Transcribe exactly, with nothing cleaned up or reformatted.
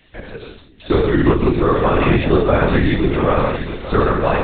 So we will certify the advisory with the certified